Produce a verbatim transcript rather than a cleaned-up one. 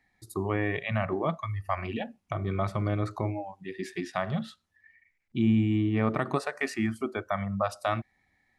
Estuve en Aruba con mi familia, también más o menos como dieciséis años. Y otra cosa que sí disfruté también bastante